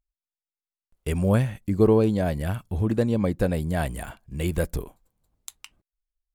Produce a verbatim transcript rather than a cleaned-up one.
ĩmwe igũrũ wa inyanya ũhũrithanie maita na inyanya nĩ ithatũ.